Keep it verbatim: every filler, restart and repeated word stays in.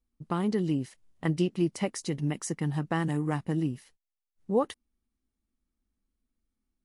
binder leaf, and deeply textured Mexican Habano wrapper leaf. What